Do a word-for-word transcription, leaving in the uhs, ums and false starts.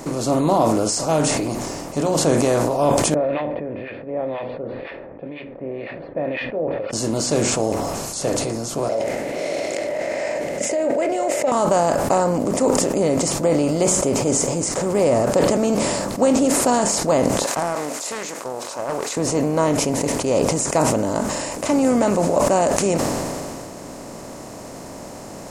It was a marvellous outing. It also gave an opportunity for the young officers to meet the Spanish daughters in a social setting as well. So when your father, um, we talked, you know, just really listed his, his career, but I mean, when he first went um, to Gibraltar, which was in nineteen fifty-eight as governor, can you remember what the, the